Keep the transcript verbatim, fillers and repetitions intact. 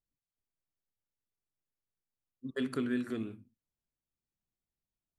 बिल्कुल बिल्कुल।